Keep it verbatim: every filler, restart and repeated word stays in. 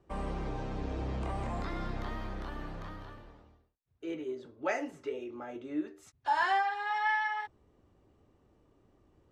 It is Wednesday, my dudes. Uh